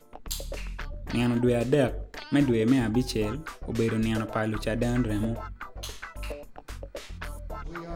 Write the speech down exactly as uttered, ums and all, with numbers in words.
Nino dwe adek me dwe me abichiel obedo nino palo cha dan remo.